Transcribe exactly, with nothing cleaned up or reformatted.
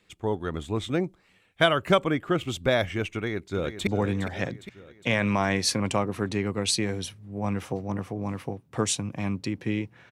This program is listening. Had our company Christmas bash yesterday at uh, T- board in your head. And my cinematographer, Diego Garcia, who's a wonderful, wonderful, wonderful person and D P,